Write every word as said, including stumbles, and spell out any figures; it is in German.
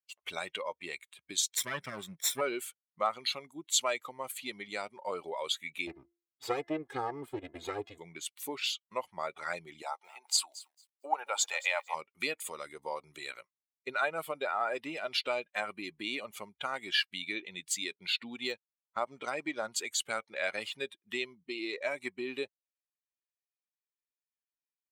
Pleiteobjekt. Bis zweitausendzwölf waren schon gut zwei Komma vier Milliarden Euro ausgegeben. Seitdem kamen für die Beseitigung des Pfuschs nochmal drei Milliarden hinzu, ohne dass der Airport wertvoller geworden wäre. In einer von der A R D-Anstalt R B B und vom Tagesspiegel initiierten Studie haben drei Bilanzexperten errechnet, dem B E R-Gebilde